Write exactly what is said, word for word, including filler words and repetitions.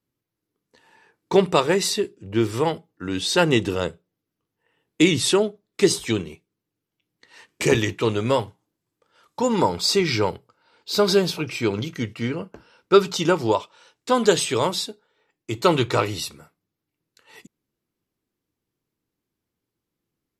comparaissent devant le Sanhédrin et y sont questionnés. Quel étonnement! Comment ces gens, sans instruction ni culture, peuvent-ils avoir tant d'assurance et tant de charisme?